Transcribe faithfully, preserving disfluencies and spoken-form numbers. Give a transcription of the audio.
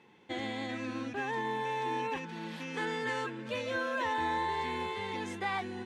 Remember the look in your eyes that